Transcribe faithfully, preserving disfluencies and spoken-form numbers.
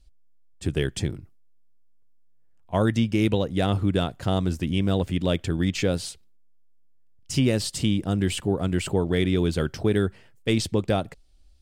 to their tune. r d gable at yahoo dot com is the email if you'd like to reach us. T S T underscore underscore radio is our Twitter. Facebook dot com